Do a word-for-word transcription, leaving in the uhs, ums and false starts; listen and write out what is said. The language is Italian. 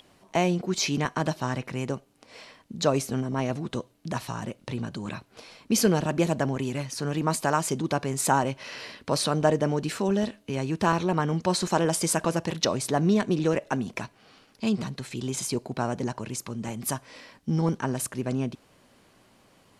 È in cucina a da fare, credo. Joyce non ha mai avuto da fare prima d'ora. Mi sono arrabbiata da morire, sono rimasta là seduta a pensare. Posso andare da Maudie Fowler e aiutarla, ma non posso fare la stessa cosa per Joyce, la mia migliore amica. E intanto Phyllis si occupava della corrispondenza, non alla scrivania di